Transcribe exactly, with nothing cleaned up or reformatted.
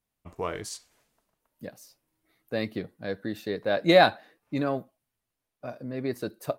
place. Yes. Thank you. I appreciate that. Yeah. You know, uh, maybe it's a t-